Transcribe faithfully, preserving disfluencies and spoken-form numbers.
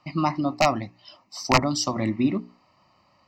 más notables fueron sobre el virus